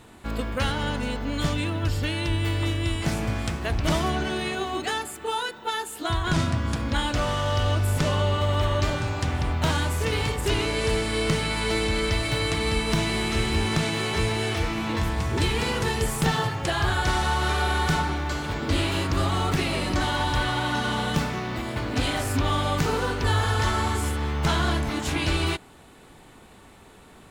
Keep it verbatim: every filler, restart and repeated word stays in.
в ту праведную жизнь, которую Господь послал народ свой осветить. Ни высота, ни глубина не смогут нас отлучить.